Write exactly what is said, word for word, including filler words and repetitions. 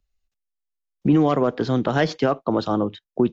Minu arvates on ta hästi hakkama saanud, kuid